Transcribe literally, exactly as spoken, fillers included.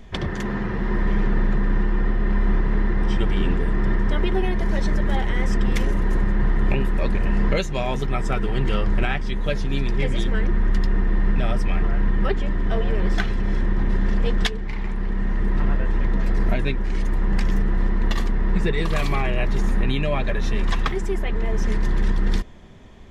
She'll be eating good. Don't be looking at the questions I'm about to ask you. Um, okay. First of all, I was looking outside the window, and I actually questioned even hear me. Is this mine? No, that's mine. What you? Oh, yours. Thank you. I think he said, "Is that mine?" And I just, and you know, I gotta shake. This tastes like medicine.